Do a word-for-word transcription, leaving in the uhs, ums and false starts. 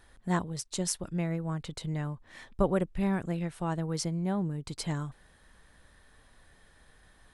That was just what Mary wanted to know, but what apparently her father was in no mood to tell.